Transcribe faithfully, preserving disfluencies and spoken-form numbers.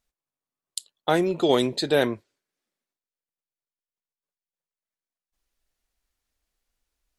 I'm going to them.